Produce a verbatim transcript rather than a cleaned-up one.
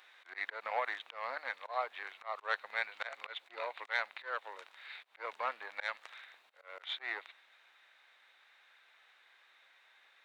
that he doesn't know what he's doing, and Lodge is not recommending that, and let's be awful damn careful that Bill Bundy and them uh, see if